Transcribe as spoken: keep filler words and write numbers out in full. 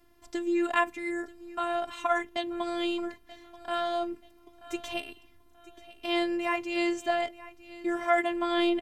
of you after your uh, heart and mind um, decay. And the idea is that your heart and mind